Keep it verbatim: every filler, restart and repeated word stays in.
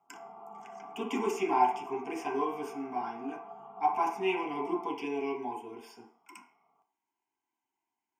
Tutti questi marchi, compresa l'Oldsmobile, appartenevano al gruppo General Motors.